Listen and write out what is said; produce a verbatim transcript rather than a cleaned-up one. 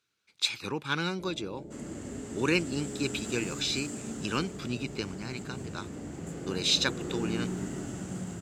제대로 반응한 거죠. 오랜 인기의 비결 역시 이런 분위기 때문이 아닐까 합니다. 노래 시작부터 울리는